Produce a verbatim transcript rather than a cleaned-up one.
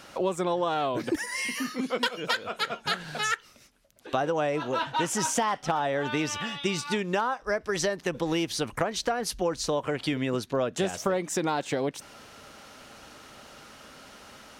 wasn't allowed. By the way, this is satire. These these do not represent the beliefs of Crunch Time Sports Talk or Cumulus Broadcasting. Just Frank Sinatra, which...